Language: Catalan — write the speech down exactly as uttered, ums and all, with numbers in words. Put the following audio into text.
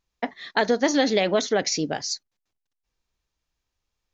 a totes les llengües flexives.